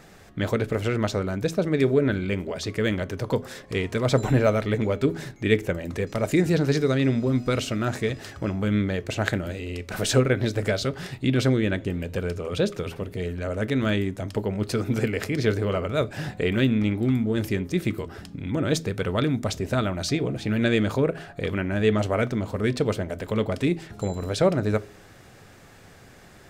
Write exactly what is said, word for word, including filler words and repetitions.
mejores profesores más adelante. Esta es medio buena en lengua, así que venga, te tocó. Eh, te vas a poner a dar lengua tú directamente. Para ciencias necesito también un buen personaje, bueno, un buen eh, personaje no, eh, profesor en este caso, y no sé muy bien a quién meter de todos estos, porque la verdad que no hay tampoco mucho donde elegir, si os digo la verdad. Eh, no hay ningún buen científico. Bueno, este, pero vale un pastizal aún así. Bueno, si no hay nadie mejor, eh, bueno, nadie más barato, mejor dicho, pues venga, te coloco a ti como profesor. Necesito...